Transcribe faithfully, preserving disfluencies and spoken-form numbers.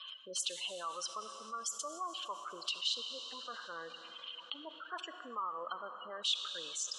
Mister Hale was one of the most delightful creatures she had ever heard, and the perfect model of a parish priest.